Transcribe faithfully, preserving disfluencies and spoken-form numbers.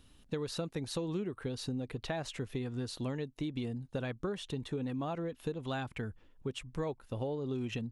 There was something so ludicrous in the catastrophe of this learned Thebian that I burst into an immoderate fit of laughter, which broke the whole illusion.